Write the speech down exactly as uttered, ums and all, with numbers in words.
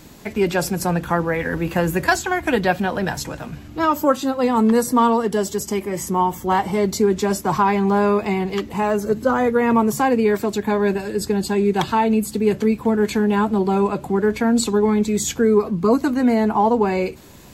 the adjustments on the carburetor because the customer could have definitely messed with them. Now, fortunately on this model, it does just take a small flathead to adjust the high and low, and it has a diagram on the side of the air filter cover that is going to tell you the high needs to be a three quarter turn out and the low a quarter turn. So we're going to screw both of them in all the way.